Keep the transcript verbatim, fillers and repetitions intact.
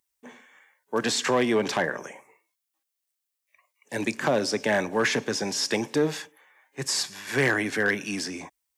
or destroy you entirely. And because, again, worship is instinctive, it's very, very easy